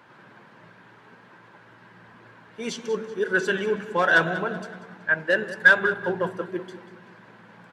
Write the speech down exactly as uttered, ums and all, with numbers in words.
He stood irresolute for a moment, and then scrambled out of the pit.